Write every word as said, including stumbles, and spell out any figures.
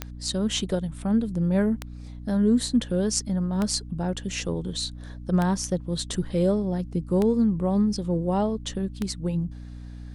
So she got in front of the mirror and loosened hers in a mass about her shoulders, the mass that was to hail like the golden bronze of a wild turkey's wing.